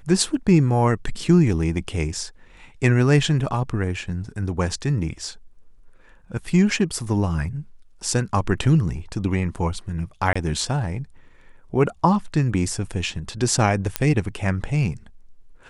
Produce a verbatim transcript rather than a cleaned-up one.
This would be more peculiarly the case in relation to operations in the West Indies. A few ships of the line, sent opportunely to the reinforcement of either side, would often be sufficient to decide the fate of a campaign.